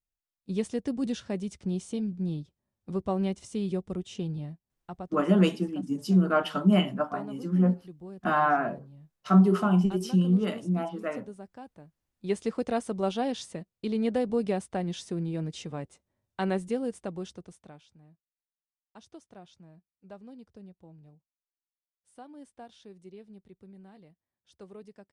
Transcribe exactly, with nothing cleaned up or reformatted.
Если ты будешь ходить к ней семь дней, выполнять все ее поручения, а потом... 我认为就是已经进入到成年人的环节，就是呃，他们就放一些轻音乐，应该是在。Если хоть раз облажаешься или, не дай боги, останешься у нее ночевать, она сделает с тобой что-то страшное. А что страшное, давно никто не помнил. Самые старшие в деревне припоминали, что вроде как